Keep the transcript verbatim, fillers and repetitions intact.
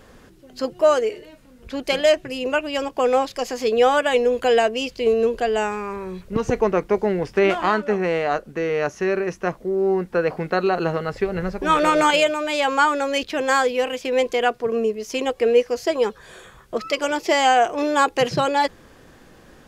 Su, su teléfono, sin embargo yo no conozco a esa señora y nunca la he visto y nunca la... ¿No se contactó con usted no, antes no. De, de hacer esta junta, de juntar la, las donaciones? No, se no, no, no, ella no me ha llamado, no me ha dicho nada. Yo recién me enteré por mi vecino que me dijo, señor, ¿usted conoce a una persona?